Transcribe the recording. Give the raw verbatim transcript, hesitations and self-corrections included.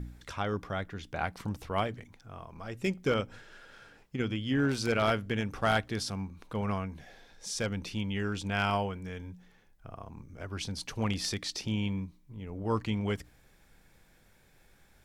chiropractors back from thriving. Um, I think the, you know, the years that I've been in practice, I'm going on seventeen years now, and then um, ever since twenty sixteen, you know, working with